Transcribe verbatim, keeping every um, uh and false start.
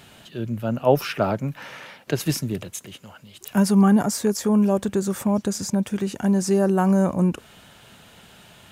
irgendwann aufschlagen. Das wissen wir letztlich noch nicht. Also meine Assoziation lautete sofort, dass es natürlich eine sehr lange und